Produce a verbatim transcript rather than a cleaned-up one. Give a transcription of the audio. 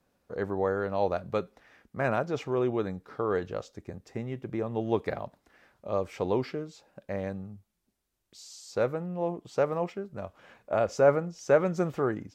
everywhere and all that. But man, I just really would encourage us to continue to be on the lookout of shaloshes and seven seven oshes, no, uh, sevens, sevens and threes.